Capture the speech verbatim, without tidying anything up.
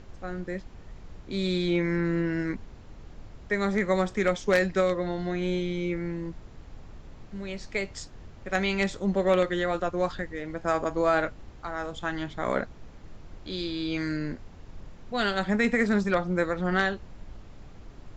bastantes. Y mmm, tengo así como estilo suelto, como muy muy sketch, que también es un poco lo que lleva al tatuaje, que he empezado a tatuar a dos años ahora. Y mmm, bueno, la gente dice que es un estilo bastante personal.